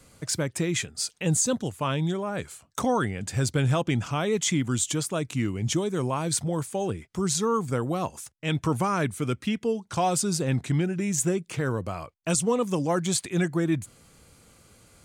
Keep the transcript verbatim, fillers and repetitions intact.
expectations, and simplifying your life. Corient has been helping high achievers just like you enjoy their lives more fully, preserve their wealth, and provide for the people, causes, and communities they care about. As one of the largest integrated